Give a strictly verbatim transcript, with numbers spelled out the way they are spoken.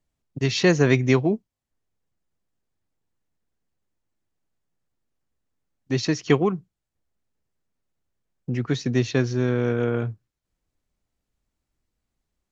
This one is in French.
Des chaises avec des roues, des chaises qui roulent. Du coup, c'est des chaises. euh,